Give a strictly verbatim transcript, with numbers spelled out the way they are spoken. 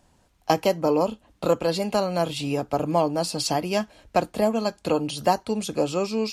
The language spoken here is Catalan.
Aquest valor representa l'energia per mol necessària per treure electrons d'àtoms gasosos